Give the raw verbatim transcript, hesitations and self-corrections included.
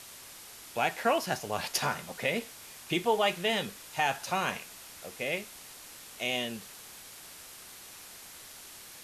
Black Curls has a lot of time, okay? People like them have time, okay? And